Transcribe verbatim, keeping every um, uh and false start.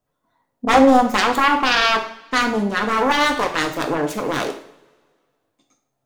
裡面找咗個塊面有個 Y 嘅大隻佬出嚟